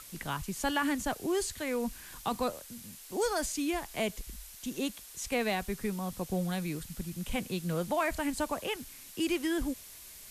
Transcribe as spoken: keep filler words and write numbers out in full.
helt gratis. Så lader han sig udskrive og gå ud og siger, at de ikke skal være bekymrede for coronavirusen, fordi den kan ikke noget. Hvorefter han så går ind i Det Hvide Hus